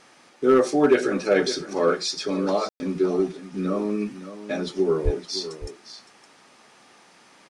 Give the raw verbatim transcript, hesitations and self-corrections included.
There are four different types of parks to unlock and build, known as worlds.